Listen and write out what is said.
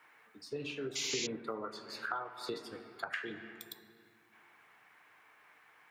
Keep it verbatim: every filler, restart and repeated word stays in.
Vincentio is speeding towards his half-sister Catherine.